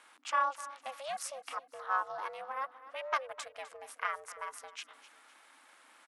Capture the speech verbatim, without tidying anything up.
Charles, if you see Captain Harville anywhere, remember to give Miss Anne's message.